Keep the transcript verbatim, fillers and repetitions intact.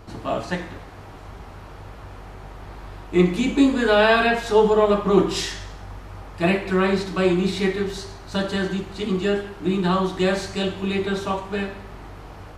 power sector. In keeping with I R F's overall approach, characterized by initiatives such as the Changer greenhouse gas calculator software,